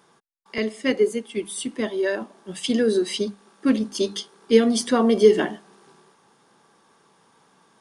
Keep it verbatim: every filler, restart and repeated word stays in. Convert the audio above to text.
Elle fait des études supérieures en philosophie politique et en histoire médiévale.